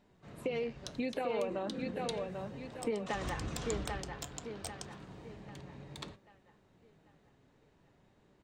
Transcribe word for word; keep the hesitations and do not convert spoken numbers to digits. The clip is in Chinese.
现在遇到我了，遇到我了，简单的，简单的，简单的。